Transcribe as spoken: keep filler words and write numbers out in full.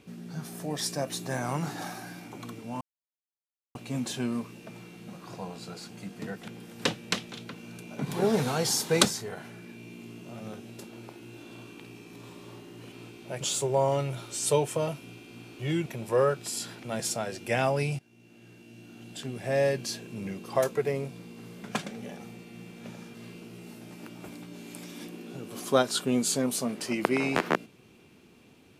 Four steps down, we walk into, I'll close this and keep the air. A really nice space here. Uh, salon sofa, new converts, nice size galley, two heads, new carpeting. Again. I have a flat screen Samsung T V.